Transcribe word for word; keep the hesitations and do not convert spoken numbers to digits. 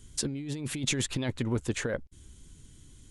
Some amusing features connected with the trip.